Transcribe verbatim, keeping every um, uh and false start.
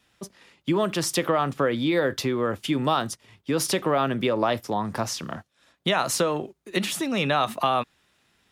you won't just stick around for a year or two or a few months. You'll stick around and be a lifelong customer. Yeah. So interestingly enough, um,